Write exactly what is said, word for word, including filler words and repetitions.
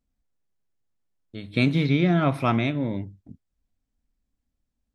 E quem diria, né, o Flamengo